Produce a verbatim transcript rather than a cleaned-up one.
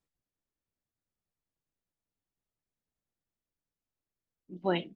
Bueno.